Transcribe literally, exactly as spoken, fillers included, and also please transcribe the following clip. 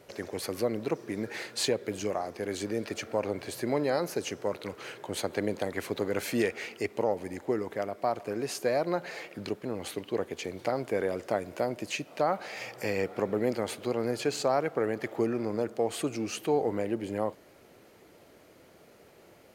In questa zona il drop-in si è peggiorato, i residenti ci portano testimonianze, ci portano costantemente anche fotografie e prove di quello che ha la parte dell'esterna. Il drop-in è una struttura che c'è in tante realtà, in tante città, è probabilmente una struttura necessaria, probabilmente quello non è il posto giusto, o meglio bisognava